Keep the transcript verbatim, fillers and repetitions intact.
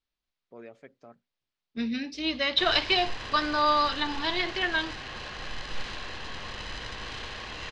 podía afectar. Ujú, sí, de hecho es que cuando las mujeres entrenan,